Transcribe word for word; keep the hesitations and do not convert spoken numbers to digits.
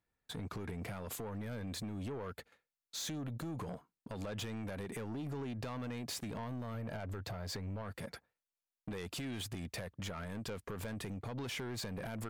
including California and New York, sued Google, alleging that it illegally dominates the online advertising market. They accused the tech giant of preventing publishers and advertisers